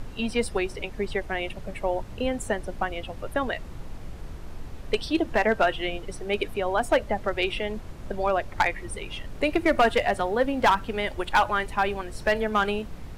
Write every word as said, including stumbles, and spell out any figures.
easiest ways to increase your financial control and sense of financial fulfillment. The key to better budgeting is to make it feel less like deprivation and more like prioritization. Think of your budget as a living document which outlines how you want to spend your money